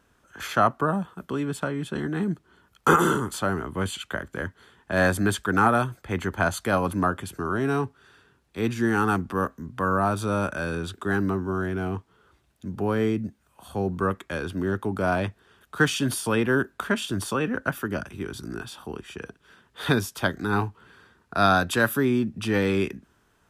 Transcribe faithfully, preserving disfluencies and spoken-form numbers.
Chopra, I believe is how you say your name. Sorry, my voice just cracked there. As Miss Granada, Pedro Pascal as Marcus Moreno, Adriana Bar- Barraza as Grandma Moreno, Boyd Holbrook as Miracle Guy, Christian Slater, Christian Slater, I forgot he was in this, holy shit, as Techno, uh, Jeffrey J.